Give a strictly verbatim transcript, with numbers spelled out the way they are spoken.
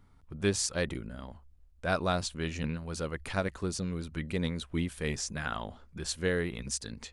But this I do know. That last vision was of a cataclysm whose beginnings we face now, this very instant.